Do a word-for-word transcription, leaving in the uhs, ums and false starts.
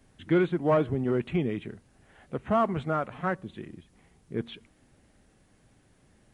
as good as it was when you were a teenager. The problem is not heart disease. It's